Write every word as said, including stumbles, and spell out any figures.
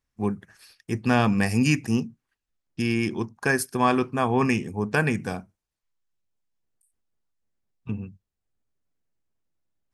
वो इतना महंगी थी कि उसका इस्तेमाल उतना हो नहीं होता नहीं था। हम्म।